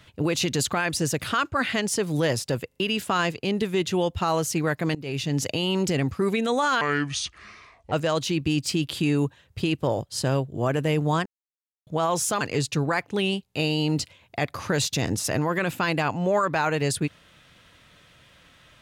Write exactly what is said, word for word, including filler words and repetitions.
which it describes as a comprehensive list of eighty-five individual policy recommendations aimed at improving the lives of L G B T Q people. So what do they want? Well, some is directly aimed at Christians, and we're going to find out more about it as we